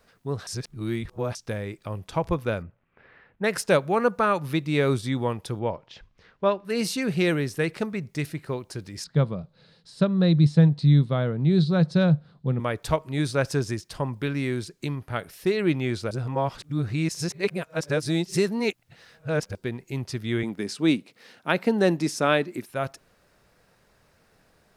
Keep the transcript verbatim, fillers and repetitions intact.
We'll we will stay on top of them. Next up, what about videos you want to watch? Well, the issue here is they can be difficult to discover. Some may be sent to you via a newsletter. One of my top newsletters is Tom Bilyeu's Impact Theory newsletter. I've been interviewing this week. I can then decide if that